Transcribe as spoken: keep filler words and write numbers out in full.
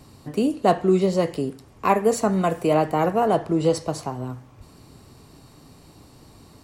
La pluja és aquí. Arc de Sant Martí a la tarda, la pluja és passada.